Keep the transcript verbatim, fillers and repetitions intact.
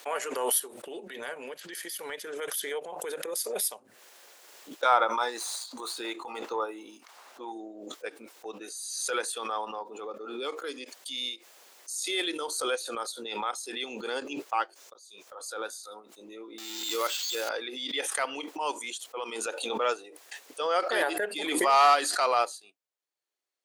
não ajudar o seu clube, né, muito dificilmente ele vai conseguir alguma coisa pela seleção. Cara, mas você comentou aí do técnico poder selecionar ou não alguns jogadores. Eu acredito que se ele não selecionasse o Neymar, seria um grande impacto assim, para a seleção, entendeu? E eu acho que ele iria ficar muito mal visto, pelo menos aqui no Brasil. Então eu acredito é, que porque... ele vai escalar assim.